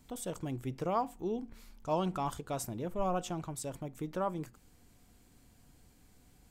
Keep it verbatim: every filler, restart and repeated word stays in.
Դա սեղմում ենք վիդրավ ու կարող ենք կանխիկացնել։ Երբ որ առաջի անգամ սեղմում ենք վիդրավ, ինքը